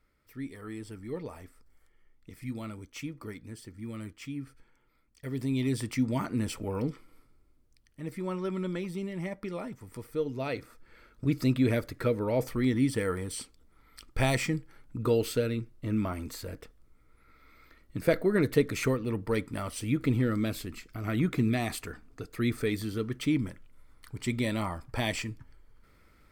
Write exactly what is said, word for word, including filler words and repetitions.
three areas of your life. If you want to achieve greatness, if you want to achieve everything it is that you want in this world, and if you want to live an amazing and happy life, a fulfilled life, we think you have to cover all three of these areas: passion, goal setting, and mindset. In fact, we're going to take a short little break now so you can hear a message on how you can master the three phases of achievement, which again are passion,